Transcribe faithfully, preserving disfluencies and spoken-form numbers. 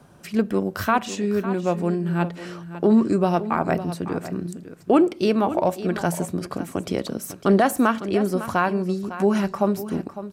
viele bürokratische Hürden überwunden hat, um überhaupt arbeiten zu dürfen. Und eben auch oft mit Rassismus konfrontiert ist. Und das macht eben so Fragen wie, woher kommst du?